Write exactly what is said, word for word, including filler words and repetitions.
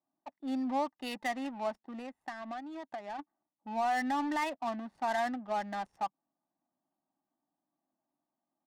इन्भोकेटरी वस्तुले सामान्यतया वर्णमलाई अनुसरण गर्न सक्छ।